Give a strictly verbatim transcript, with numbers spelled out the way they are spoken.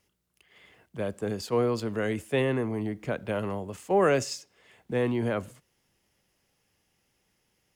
that the soils are very thin, and when you cut down all the forests, then you have